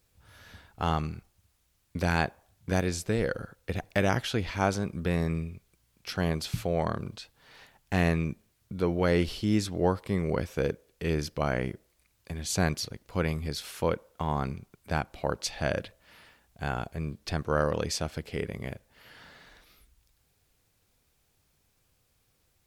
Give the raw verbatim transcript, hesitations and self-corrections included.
um, that that is there. It it actually hasn't been transformed, and the way he's working with it is by, in a sense, like putting his foot on that part's head uh, and temporarily suffocating it.